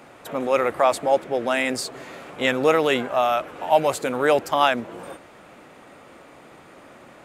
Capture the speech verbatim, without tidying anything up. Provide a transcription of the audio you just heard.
It's been loaded across multiple lanes in literally uh, almost in real time.